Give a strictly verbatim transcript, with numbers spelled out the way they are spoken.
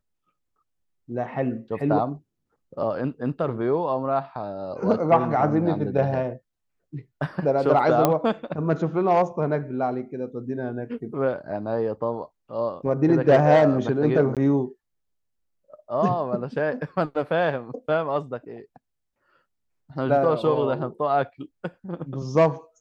لا حلو شفت يا حلو. عم؟ اه إن- انترفيو قام راح آه، راح واكلني عازمني في عند الدهان. الدهان. ده انا ده انا شفت عايز يا عم؟ اروح. طب ما تشوف لنا واسطه هناك بالله عليك كده، تودينا هناك كده. عينيا طبعا، اه توديني كده الدهان كده مش محتاجين. الانترفيو. اه ما انا شايف ما انا فاهم فاهم قصدك ايه. احنا مش لا بتوع شغل، احنا هو بتوع اكل. بالظبط.